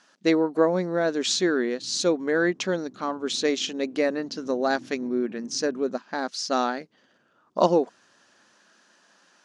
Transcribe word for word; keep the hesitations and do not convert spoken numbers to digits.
They were growing rather serious, so Mary turned the conversation again into the laughing mood and said with a half sigh, "Oh,